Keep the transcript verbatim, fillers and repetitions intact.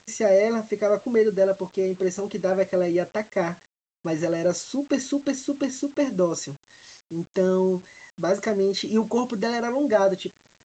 a ela, ficava com medo dela, porque a impressão que dava é que ela ia atacar. Mas ela era super, super, super, super dócil. Então, basicamente... E o corpo dela era alongado, tipo...